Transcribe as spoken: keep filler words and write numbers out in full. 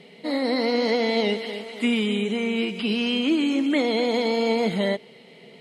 तीरगी में है।